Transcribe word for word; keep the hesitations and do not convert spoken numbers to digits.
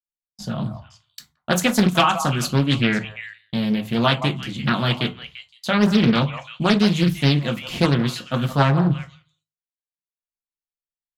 So let's get some thoughts on this movie here. And if you liked it, did you not like it? Start with you, you know. What did you think of Killers of the Flower Moon?